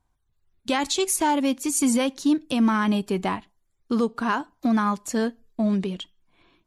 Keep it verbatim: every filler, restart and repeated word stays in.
Gerçek serveti size kim emanet eder? Luka on altı on bir.